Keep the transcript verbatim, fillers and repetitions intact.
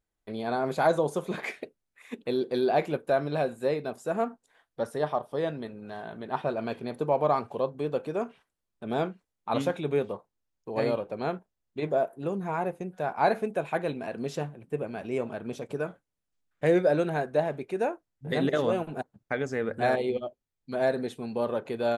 يعني انا مش عايز اوصف لك ال- الاكله بتعملها ازاي نفسها. بس هي حرفيا من من احلى الاماكن. هي بتبقى عباره عن كرات بيضه كده، تمام، على امم. شكل بيضه صغيره، ايوه. تمام. بيبقى لونها، عارف انت عارف انت الحاجه المقرمشه اللي بتبقى مقليه ومقرمشه كده، هي بيبقى لونها ذهبي كده، غامق شويه بقلاوه. ومقرمش. حاجه زي بقلاوه. ايوه، مقرمش من بره كده،